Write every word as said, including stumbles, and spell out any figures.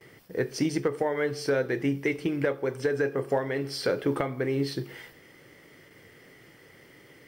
It's Easy Performance. Uh, they, they teamed up with Z Z Performance, uh, two companies.